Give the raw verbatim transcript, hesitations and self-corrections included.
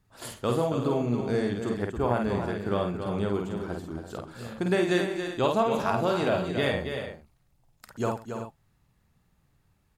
여성 운동을 좀 대표하는 이제 그런 경력을 좀 가지고 있죠. 근데 이제 여성 사선이라는 게 역, 역